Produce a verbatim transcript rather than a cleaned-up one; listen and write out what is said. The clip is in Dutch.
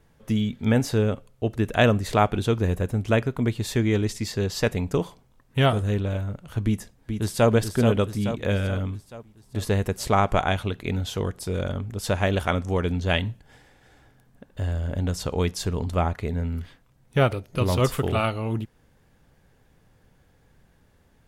Die mensen op dit eiland, die slapen dus ook de hele tijd. En het lijkt ook een beetje een surrealistische setting, toch? Ja. Dat hele gebied. Dus het zou best dus kunnen zou, dat die dus, uh, zou, dus, zou, dus de hele tijd slapen eigenlijk in een soort... Uh, dat ze heilig aan het worden zijn. Uh, en dat ze ooit zullen ontwaken in een... Ja, dat, dat zou ook verklaren hoe die...